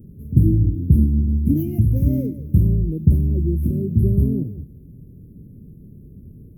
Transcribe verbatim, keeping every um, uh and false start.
Midday on the Bayou Saint John.